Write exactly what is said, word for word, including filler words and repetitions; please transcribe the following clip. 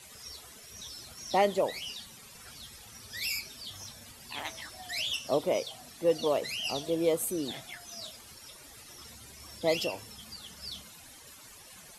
Banjo. Okay, good boy. I'll give you a seed. Banjo.